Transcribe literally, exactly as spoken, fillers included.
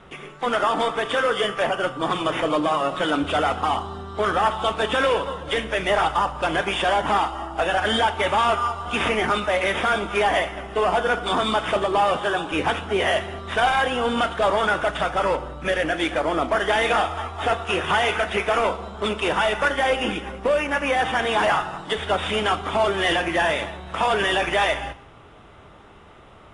उन राहों पे चलो जिन पे हजरत मोहम्मद सल्लल्लाहु अलैहि वसल्लम चला था, उन रास्तों पे चलो जिन पे मेरा आपका नबी चला था। अगर अल्लाह के बाद किसी ने हम पे एहसान किया है तो हजरत मोहम्मद सल्लल्लाहु अलैहि वसल्लम की हस्ती है। सारी उम्मत का रोना इकट्ठा करो, मेरे नबी का रोना बढ़ जाएगा। सबकी हाय इकट्ठी करो, उनकी हाय बढ़ जाएगी। कोई नबी ऐसा नहीं आया जिसका सीना खौलने लग जाए, खौलने लग जाए।